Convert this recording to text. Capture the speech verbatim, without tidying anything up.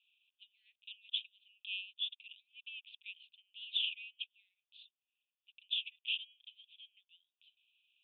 The work on which he was engaged could only be expressed in these strange words: the construction of a thunderbolt.